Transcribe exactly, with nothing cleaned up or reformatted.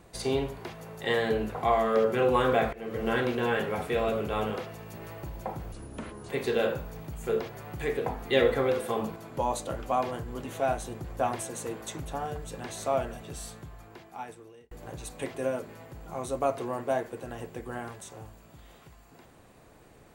And our middle linebacker, number ninety-nine, Rafael Avendano, picked it up for picked it. Yeah, recovered the fumble. Ball started bobbling really fast. It bounced, I say, two times, and I saw it, and I just eyes were lit. And I just picked it up. I was about to run back, but then I hit the ground. So.